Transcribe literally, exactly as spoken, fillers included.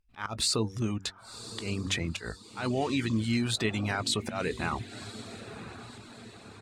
absolute game changer. I won't even use dating apps without it now.